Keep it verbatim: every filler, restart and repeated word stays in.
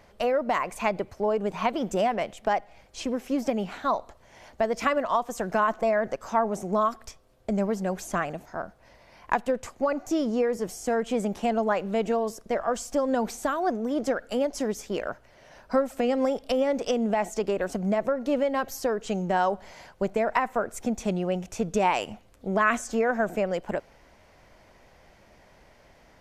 Airbags had deployed with heavy damage, but she refused any help. By the time an officer got there, the car was locked and there was no sign of her. After twenty years of searches and candlelight vigils, there are still no solid leads or answers here. Her family and investigators have never given up searching, though, with their efforts continuing today. Last year, her family put up